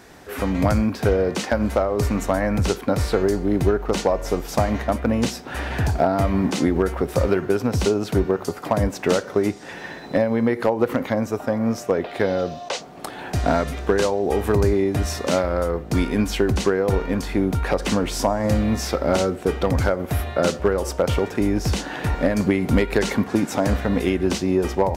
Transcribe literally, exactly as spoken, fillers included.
From one to ten thousand signs if necessary. We work with lots of sign companies. Um, we work with other businesses. We work with clients directly. And we make all different kinds of things like uh, uh, braille overlays. Uh, we insert braille into customer signs uh, that don't have uh, braille specialties. And we make a complete sign from A to Z as well.